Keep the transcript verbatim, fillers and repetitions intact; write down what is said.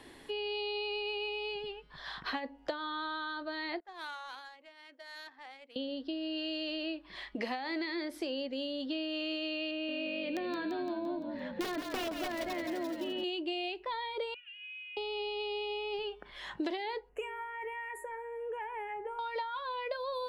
ಹತ್ತಾವತಾರದ ಹರಿಯೇ ಘನಸಿರಿಯೇ ನಾನು ಮತ್ತೊಬ್ಬರನ್ನು ಹೀಗೆ ಕರೆ ಭೃತ್ಯರ ಸಂಗದೊಳಾಡು